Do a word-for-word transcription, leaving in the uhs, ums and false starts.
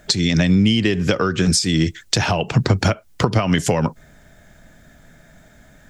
and I needed the urgency to help propel, propel me forward.